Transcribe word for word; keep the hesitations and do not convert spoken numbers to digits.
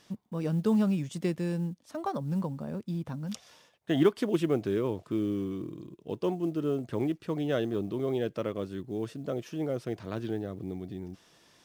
뭐 연동형이 유지되든 상관없는 건가요? 이 당은? 그냥 이렇게 보시면 돼요. 그 어떤 분들은 병립형이냐 아니면 연동형이냐에 따라 가지고 신당의 추진 가능성이 달라지느냐 묻는 분이 있는데